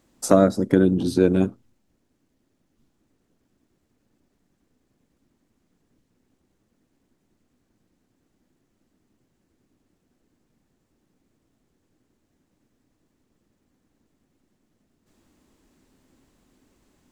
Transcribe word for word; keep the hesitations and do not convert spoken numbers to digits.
Sabe, você tá querendo dizer, né?